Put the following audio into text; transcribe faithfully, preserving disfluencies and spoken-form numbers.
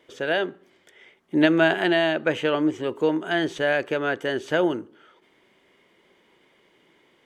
السلام إنما أنا بشر مثلكم أنسى كما تنسون.